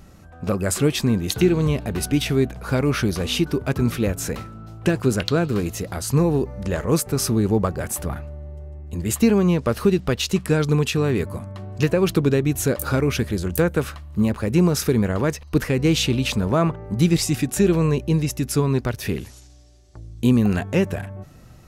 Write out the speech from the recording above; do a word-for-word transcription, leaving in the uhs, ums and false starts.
Долгосрочное инвестирование обеспечивает хорошую защиту от инфляции. Так вы закладываете основу для роста своего богатства. Инвестирование подходит почти каждому человеку. Для того, чтобы добиться хороших результатов, необходимо сформировать подходящий лично вам диверсифицированный инвестиционный портфель. Именно это